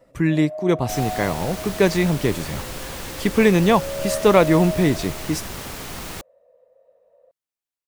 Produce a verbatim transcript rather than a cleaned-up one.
키플리 꾸려봤으니까요. 끝까지 함께 해주세요. 키플리는요, 키스더라디오 홈페이지 키스